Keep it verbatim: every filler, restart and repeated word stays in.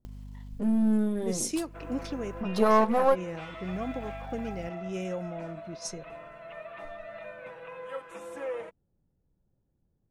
Le Hmm, cirque incluait dans sa yo me voy, carrière de nombreux criminels liés au monde du cirque.